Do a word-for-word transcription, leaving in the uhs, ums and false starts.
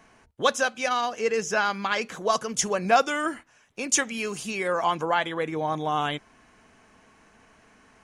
What's up, y'all? It is uh, Mike. Welcome to another interview here on Variety Radio Online.